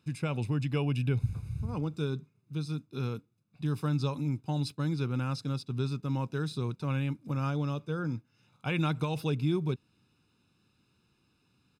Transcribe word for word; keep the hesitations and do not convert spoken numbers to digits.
Your travels, where'd you go? What'd you do? Oh, I went to visit uh, dear friends out in Palm Springs. They've been asking us to visit them out there. So Tony and I went out there, and I did not golf like you, but